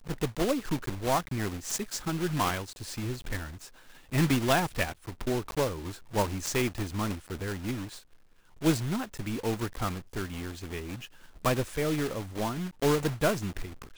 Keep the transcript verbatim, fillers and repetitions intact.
But the boy who could walk nearly six hundred miles to see his parents and be laughed at for poor clothes while he saved his money for their use was not to be overcome at thirty years of age by the failure of one or of a dozen papers.